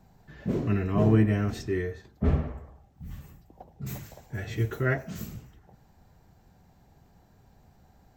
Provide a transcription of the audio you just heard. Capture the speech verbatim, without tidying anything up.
running all the way downstairs. That's your crack.